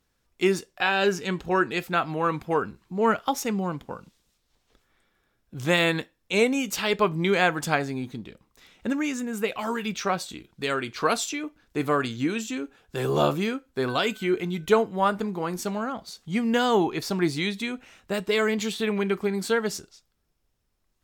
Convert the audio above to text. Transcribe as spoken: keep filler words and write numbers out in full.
is as important, if not more important, more, I'll say more important, than any type of new advertising you can do. And the reason is they already trust you. They already trust you. They've already used you. They love you. They like you. And you don't want them going somewhere else. You know, if somebody's used you, that they are interested in window cleaning services.